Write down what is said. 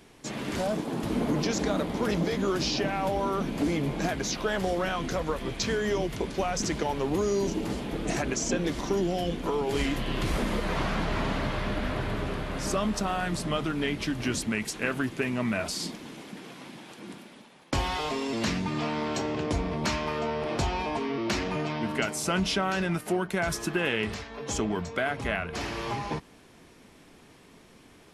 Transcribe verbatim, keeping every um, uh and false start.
We just got a pretty vigorous shower. We had to scramble around, cover up material, put plastic on the roof, had to send the crew home early. Sometimes Mother Nature just makes everything a mess. We've got sunshine in the forecast today, so we're back at it.